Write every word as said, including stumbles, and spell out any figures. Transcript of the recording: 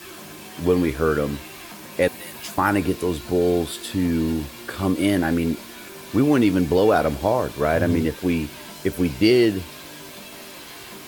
when we herd them, and trying to get those bulls to come in. I mean, we wouldn't even blow at them hard, right? Mm-hmm. I mean, if we if we did